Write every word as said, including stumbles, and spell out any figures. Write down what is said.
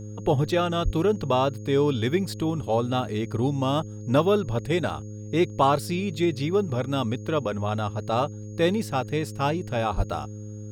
પહોંચ્યાના તુરંત બાદ તેઓ લિવિંગસ્ટોન હૉલના એક રૂમમાં નવલ ભથેના, એક પારસી જે જીવનભરના મિત્ર બનવાના હતા, તેની સાથે સ્થાયી થયા હતા.